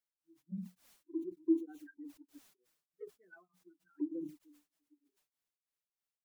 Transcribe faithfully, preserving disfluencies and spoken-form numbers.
इसके अलावा आपको लगता है